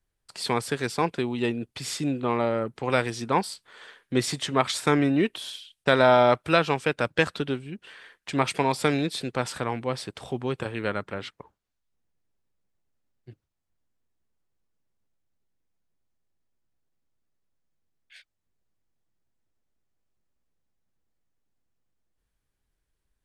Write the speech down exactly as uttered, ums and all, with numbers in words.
qui sont assez récentes et où il y a une piscine dans la, pour la résidence. Mais si tu marches cinq minutes, t'as la plage en fait à perte de vue. Tu marches pendant cinq minutes, c'est une passerelle en bois, c'est trop beau et t'arrives à la plage, quoi.